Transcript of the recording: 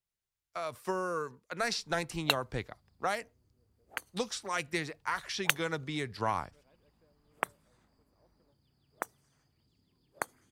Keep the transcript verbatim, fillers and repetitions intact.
uh, for a nice nineteen-yard pickup, right? Looks like there's actually going to be a drive.